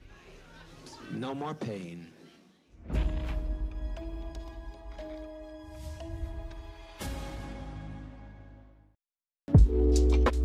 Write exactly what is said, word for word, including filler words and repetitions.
No more pain.